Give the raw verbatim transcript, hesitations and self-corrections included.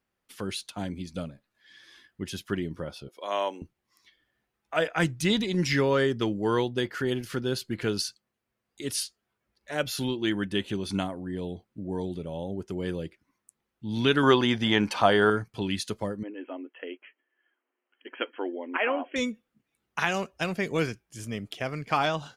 first time he's done it, which is pretty impressive. Um, I, I did enjoy the world they created for this because it's absolutely ridiculous, not real world at all, with the way like literally the entire police department is on the take, except for one. I cop. don't think, I don't, I don't think, what is it, his name, Kevin Kyle?